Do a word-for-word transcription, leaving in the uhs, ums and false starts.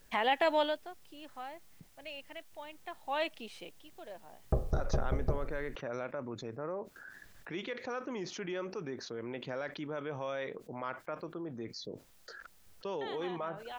খেলাটা বলো তো কি হয়? মানে এখানে পয়েন্টটা হয় কিসে, কি করে হয়? আচ্ছা, আমি তোমাকে আগে খেলাটা বুঝাই। ধরো, ক্রিকেট খেলা তুমি স্টেডিয়াম তো দেখছো, এমনি খেলা কিভাবে হয় মাঠটা তো তুমি দেখছো। তো হ্যাঁ ওই হ্যাঁ হ্যাঁ, মাঠ, ওই